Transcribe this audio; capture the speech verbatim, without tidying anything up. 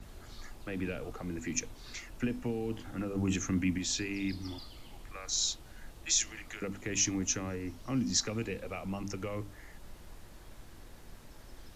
maybe that will come in the future. Flipboard, another widget from B B C Plus. This is a really good application which I only discovered it about a month ago.